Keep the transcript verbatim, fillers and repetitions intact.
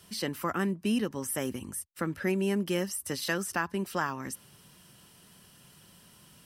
For unbeatable savings, from premium gifts to show-stopping flowers.